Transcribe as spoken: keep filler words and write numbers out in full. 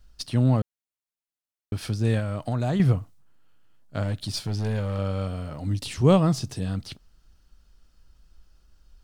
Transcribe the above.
questions euh, se faisaient euh, en live, euh, qui se faisaient euh, en multijoueur. Hein, c'était un petit